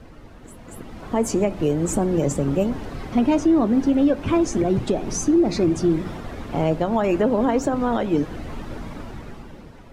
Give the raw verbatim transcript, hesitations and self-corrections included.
開始一卷新嘅聖經，很開心，我們今天又開始了一卷新的聖經。誒，咁我亦都好開心啊！我完。